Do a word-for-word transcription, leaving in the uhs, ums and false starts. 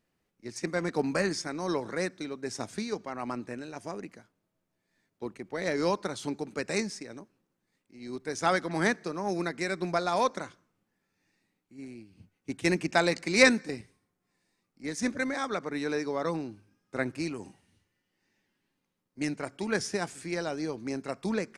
Y él siempre me conversa, ¿no?, los retos y los desafíos para mantener la fábrica. Porque pues hay otras, son competencias, ¿no? Y usted sabe cómo es esto, ¿no? Una quiere tumbar la otra. Y, y quieren quitarle el cliente. Y él siempre me habla, pero yo le digo, varón, tranquilo. Mientras tú le seas fiel a Dios, mientras tú le